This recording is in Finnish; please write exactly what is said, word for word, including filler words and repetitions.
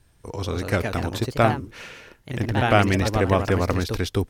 osasi käyttää, mutta sitten tämä entinen pääministeri, valtiovarainministeri Stubb